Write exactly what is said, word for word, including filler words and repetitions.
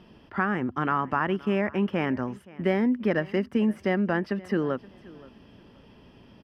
Prime on all body care and candles. Then get a fifteen stem bunch of tulip.